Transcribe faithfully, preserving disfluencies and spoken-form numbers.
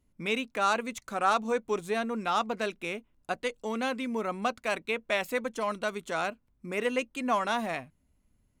ਮੇਰੀ ਕਾਰ ਵਿੱਚ ਖ਼ਰਾਬ ਹੋਏ ਪੁਰਜ਼ਿਆਂ ਨੂੰ ਨਾ ਬਦਲ ਕੇ ਅਤੇ ਉਹਨਾਂ ਦੀ ਮੁਰੰਮਤ ਕਰਕੇ ਪੈਸੇ ਬਚਾਉਣ ਦਾ ਵਿਚਾਰ ਮੇਰੇ ਲਈ ਘਿਣਾਉਣਾ ਹੈ।